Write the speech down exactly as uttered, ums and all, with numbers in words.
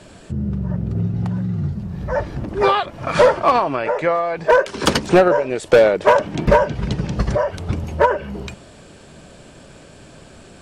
What? Oh my god. It's never been this bad.